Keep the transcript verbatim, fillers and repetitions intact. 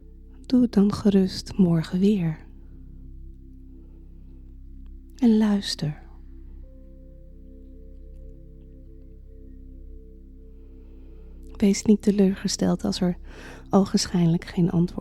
Doe het dan gerust morgen weer. En luister. Wees niet teleurgesteld als er ogenschijnlijk geen antwoord